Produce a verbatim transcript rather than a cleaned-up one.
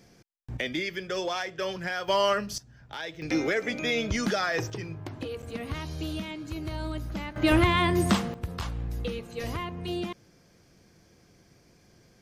And even though I don't have arms, I can do everything you guys can. If you're happy and you know it, clap your hands. If you're happy.